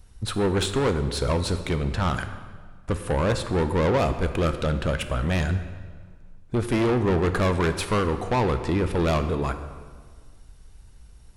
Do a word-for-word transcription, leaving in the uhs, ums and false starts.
will restore themselves if given time. The forest will grow up if left untouched by man. The field will recover its fertile quality if allowed to lie.